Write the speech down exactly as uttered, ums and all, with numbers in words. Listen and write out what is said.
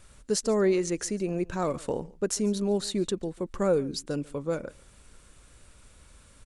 The story is exceedingly powerful, but seems more suitable for prose than for verse.